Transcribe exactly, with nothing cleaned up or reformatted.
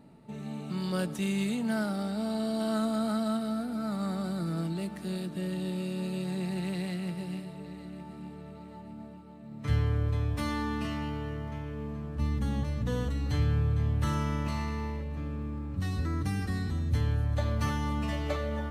Medina लिख दे।